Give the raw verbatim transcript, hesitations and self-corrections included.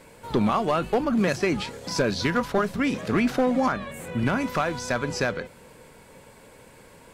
Tumawag o mag-message sa zero four three, three four one, nine five seven seven.